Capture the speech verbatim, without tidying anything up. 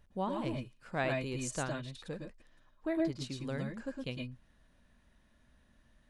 "Why?" cried the astonished cook. "Where did you learn cooking?"